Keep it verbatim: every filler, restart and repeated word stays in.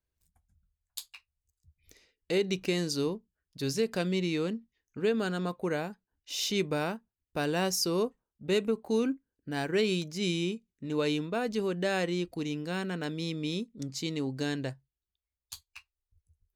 Eddie Kenzo, Jose Chameleone, Rema Namakula, Shiba, Pallaso, Bebe Cool na Ray G ni waimbaji hodari kulingana na mimi nchini Uganda.